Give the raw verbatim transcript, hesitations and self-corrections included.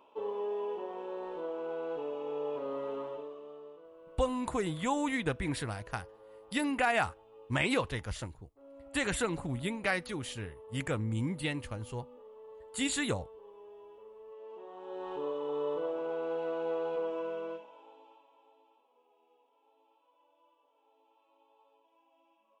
崩溃忧郁的病史来看，应该啊没有这个圣库，这个圣库应该就是一个民间传说，即使有，